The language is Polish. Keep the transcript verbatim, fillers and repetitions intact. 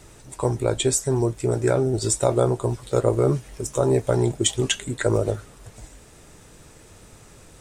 W komplecie z tym multimedialnym zestawem komputerowym dostanie pani głośniczki i kamerę.